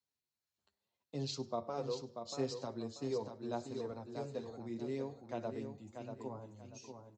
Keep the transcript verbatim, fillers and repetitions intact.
En su papado, en su papado se estableció se estableció la celebración del jubileo cada veinticinco años.